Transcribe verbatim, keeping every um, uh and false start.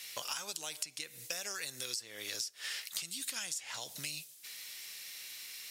Well, I would like to get better in those areas. Can you guys help me?